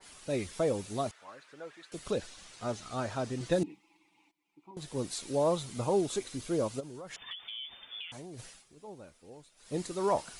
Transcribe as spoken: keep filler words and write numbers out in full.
They failed likewise to notice the cliff, as I had intended. The consequence was the whole sixty-three of them rushed with all their force into the rock.